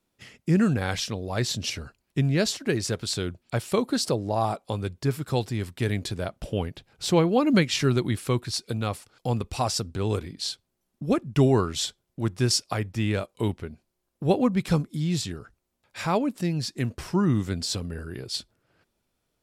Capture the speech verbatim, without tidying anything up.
International licensure. In yesterday's episode, I focused a lot on the difficulty of getting to that point, so I want to make sure that we focus enough on the possibilities. What doors would this idea open? What would become easier? How would things improve in some areas?